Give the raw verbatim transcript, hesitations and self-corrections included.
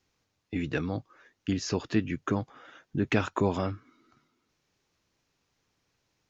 Évidemment, il sortait du camp de Karakorum.